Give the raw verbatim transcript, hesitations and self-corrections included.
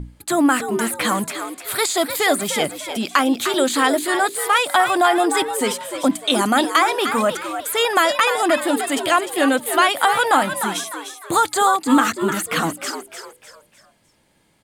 Tomatendiscount. Frische Pfirsiche. Die ein Kilo Schale für nur zwei Euro neunundsiebzig. Und Ehrmann Almigurt. zehn mal hundertfünfzig Gramm für nur zwei Euro neunzig. Brutto Markendiscount.